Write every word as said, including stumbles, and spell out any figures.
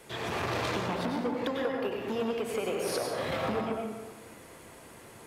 Imagínate tú lo que tiene que ser eso.